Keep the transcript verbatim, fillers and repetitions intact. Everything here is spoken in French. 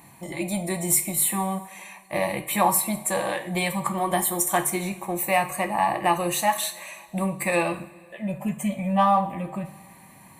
guide de discussion, euh, et puis ensuite euh, les recommandations stratégiques qu'on fait après la, la recherche. Donc euh, le côté humain, le côté